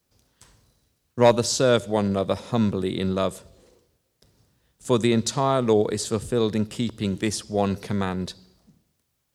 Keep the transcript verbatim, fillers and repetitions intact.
Rather serve one another humbly in love. For the entire law is fulfilled in keeping this one command: